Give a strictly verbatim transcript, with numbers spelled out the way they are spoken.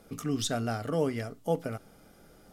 inclusa la Royal Opera.